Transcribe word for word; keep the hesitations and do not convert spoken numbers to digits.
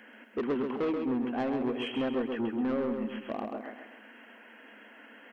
It was a poignant anguish never to have known his father.